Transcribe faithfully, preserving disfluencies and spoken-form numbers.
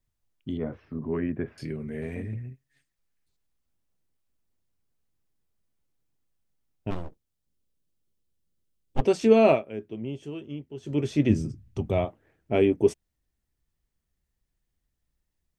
いや、すごいですよね。はい。私は、えっと、ミッションインポッシブルシリーズとか、ああいうこう